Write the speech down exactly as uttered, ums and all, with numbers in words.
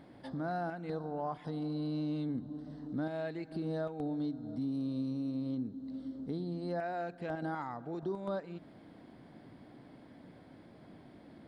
الرحمن الرحيم مالك يوم الدين إياك نعبد وإياك